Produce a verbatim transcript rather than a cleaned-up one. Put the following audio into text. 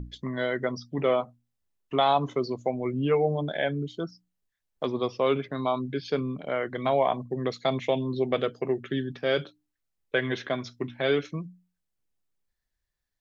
ist ein äh, ganz guter Plan für so Formulierungen und Ähnliches. Also das sollte ich mir mal ein bisschen äh, genauer angucken. Das kann schon so bei der Produktivität, denke ich, ganz gut helfen.